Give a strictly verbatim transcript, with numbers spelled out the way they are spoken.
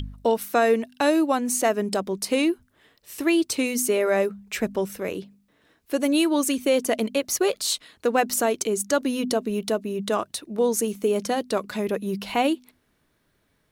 or phone oh one seven two two, three two zero, three three three. For the New Wolsey Theatre in Ipswich, the website is w w w dot wolsey theatre dot co dot u k.